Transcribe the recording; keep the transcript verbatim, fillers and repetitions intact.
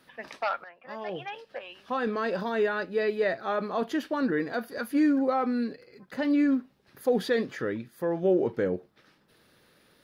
Department. Can oh. I take your name, please? Hi, mate. Hi. Uh, yeah, yeah. Um, I was just wondering, have, have you um, can you full century for a water bill?